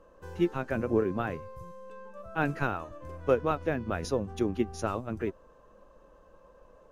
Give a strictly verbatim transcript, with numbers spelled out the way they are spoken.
ที่พากันระบุหรือไม่อ่านข่าวเปิดว่าแฟนใหม่ส่งจูงกิจสาวอังกฤษ